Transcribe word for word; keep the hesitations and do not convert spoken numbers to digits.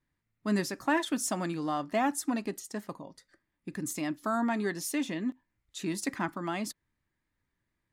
When there's a clash with someone you love, that's when it gets difficult. You can stand firm on your decision, choose to compromise,